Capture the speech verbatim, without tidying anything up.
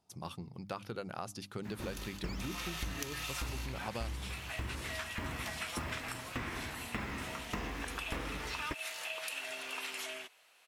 machen und dachte dann erst, ich könnte vielleicht Richtung YouTube-Videos was gucken, aber